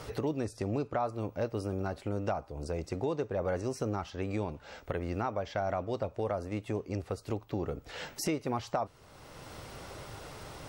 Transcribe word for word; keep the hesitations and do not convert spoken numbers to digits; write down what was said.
Трудности мы празднуем эту знаменательную дату. За эти годы преобразился наш регион. Проведена большая работа по развитию инфраструктуры. Все эти масштабы